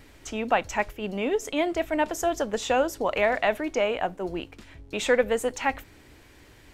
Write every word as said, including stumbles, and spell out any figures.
To you by TechFeed News, and different episodes of the shows will air every day of the week. Be sure to visit Tech